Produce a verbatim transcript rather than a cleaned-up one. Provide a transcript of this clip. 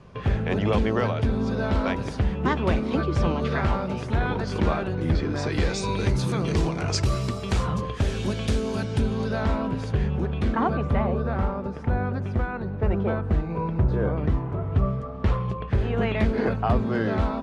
And you helped me realize that. Thank you. By the way, thank you so much for helping. Well, it's a lot easier to say yes to things when you're the one asking. I hope you stay. For the kids. Yeah. See you later. I'll see you.